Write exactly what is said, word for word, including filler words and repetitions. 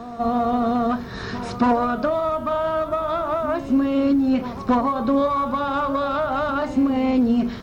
Сподобалось мені, сподобалось мені.